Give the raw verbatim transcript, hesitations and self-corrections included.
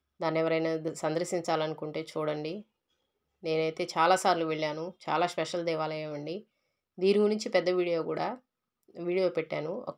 దాన్ని ఎవరైనా సందర్శించాలనుకుంటే చూడండి. నేనైతే చాలాసార్లు వెళ్ళాను. చాలా స్పెషల్ దేవాలయం అండి. దీని గురించి పెద్ద వీడియో కూడా వీడియో పెట్టాను.